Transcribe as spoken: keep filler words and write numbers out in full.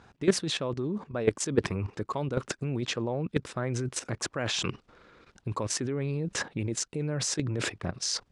This we shall do by exhibiting the conduct in which alone it finds its expression, and considering it in its inner significance.